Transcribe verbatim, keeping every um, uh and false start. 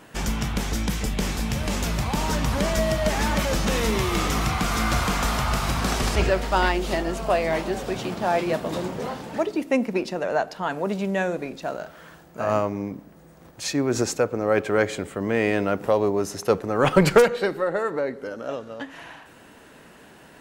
He's a fine tennis player. I just wish he'd tidy up a little bit. What did you think of each other at that time? What did you know of each other? Um, she was a step in the right direction for me, and I probably was a step in the wrong direction for her back then. I don't know.